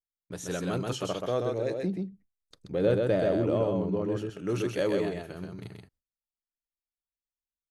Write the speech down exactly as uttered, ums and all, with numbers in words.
بس لما انت شرحتها دلوقتي بدات اقول اه الموضوع لوجيك لوجيك قوي يعني، فاهم يعني.